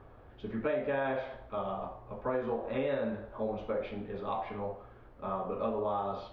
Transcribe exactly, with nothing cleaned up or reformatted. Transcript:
So if you're paying cash, uh, appraisal and home inspection is optional, uh, but otherwise